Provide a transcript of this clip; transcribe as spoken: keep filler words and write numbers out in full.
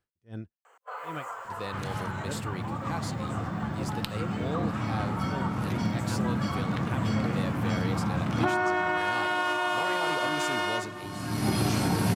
And their normal mystery capacity is that they all have an excellent villain in their various adaptations of Moriarty. Moriarty obviously wasn't a huge